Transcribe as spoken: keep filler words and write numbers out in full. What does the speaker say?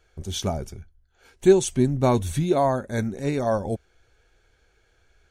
te sluiten. Tailspin bouwt V R en A R op